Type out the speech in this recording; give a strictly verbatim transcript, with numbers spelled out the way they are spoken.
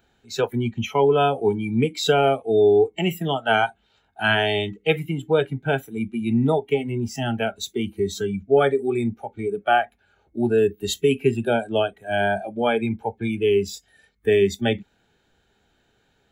yourself a new controller or a new mixer or anything like that, and everything's working perfectly, but you're not getting any sound out the speakers. So you've wired it all in properly at the back. All the, the speakers are going like uh, are wired in properly. There's there's maybe